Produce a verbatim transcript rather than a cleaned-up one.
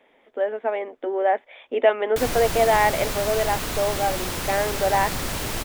todas esas aventuras, y también no se puede quedar el juego de la soga brincándola,